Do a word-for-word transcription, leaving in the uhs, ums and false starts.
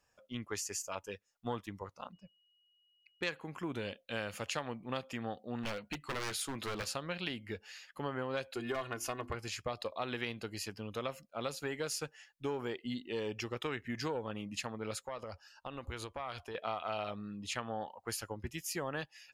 in quest'estate molto importante. Per concludere, eh, facciamo un attimo un piccolo riassunto della Summer League. Come abbiamo detto, gli Hornets hanno partecipato all'evento che si è tenuto a Las Vegas, dove i eh, giocatori più giovani, diciamo, della squadra hanno preso parte a, a diciamo, questa competizione.